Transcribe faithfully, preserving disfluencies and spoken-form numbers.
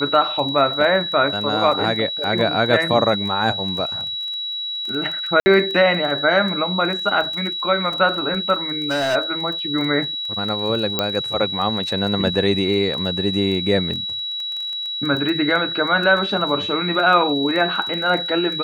بتاعهم بقى، فاهم؟ فيتفرجوا انا على هاجي الانتر هاجي اليوم هاجي التاني. اتفرج معاهم بقى. الفريق التاني يعني، فاهم؟ اللي هم لسه عارفين القايمة بتاعت الانتر من آه، قبل الماتش بيومين. ما انا بقول لك بقى هاجي اتفرج معاهم عشان انا مدريدي، ايه مدريدي جامد. مدريدي جامد كمان. لا يا باشا، انا برشلوني بقى وليا الحق ان انا اتكلم